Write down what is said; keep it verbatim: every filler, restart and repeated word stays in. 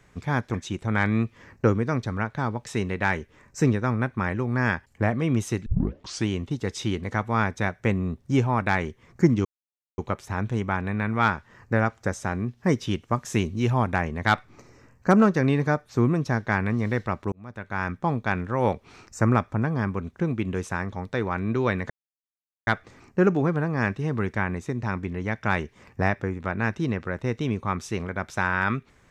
ค่าตรงฉีดเท่านั้นโดยไม่ต้องชำระค่าวัคซีนใดๆซึ่งจะต้องนัดหมายล่วงหน้าและไม่มีสิทธิ์วัคซีนที่จะฉีดนะครับว่าจะเป็นยี่ห้อใดขึ้นอยู่กับสถานพยาบาลนั้นๆว่าได้รับจัดสรรให้ฉีดวัคซีนยี่ห้อใดนะครับครับนอกจากนี้นะครับศูนย์บัญชาการนั้นยังได้ปรับปรุงมาตรการป้องกันโรคสำหรับพนักงานบนเครื่องบินโดยสารของไต้หวันด้วยนะครับโดยระบุให้พนักงานที่ให้บริการในเส้นทางบินระยะไกลและปฏิบัติหน้าที่ในประเทศที่มีความเสี่ยงระดับสาม